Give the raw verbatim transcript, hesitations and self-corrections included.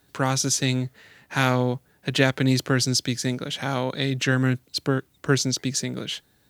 processing how a Japanese person speaks English, how a German sp- person speaks English.